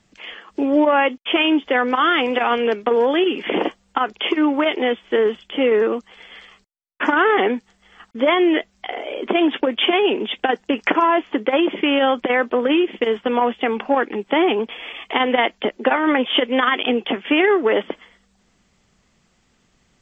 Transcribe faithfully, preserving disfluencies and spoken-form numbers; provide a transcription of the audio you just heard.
would change their mind on the belief of two witnesses to crime, then uh, things would change. But because they feel their belief is the most important thing and that government should not interfere with